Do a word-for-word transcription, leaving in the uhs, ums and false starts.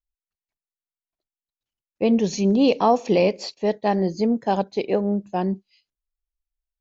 Wenn du sie nie auflädst, wird deine SIM-Karte irgendwann